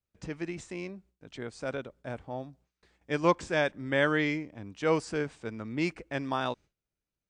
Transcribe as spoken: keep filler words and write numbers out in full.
nativity scene that you have set at, at home. It looks at Mary and Joseph and the meek and mild